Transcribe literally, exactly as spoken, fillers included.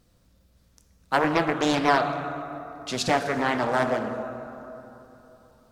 I remember being up just after nine eleven